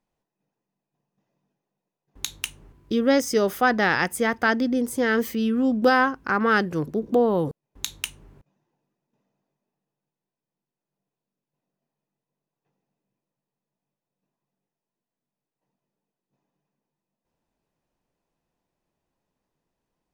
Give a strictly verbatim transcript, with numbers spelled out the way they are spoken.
Ìrẹsì ọ̀fadà àti ata díndín tí a ń fi irú gbá a máa dùn púpọ̀.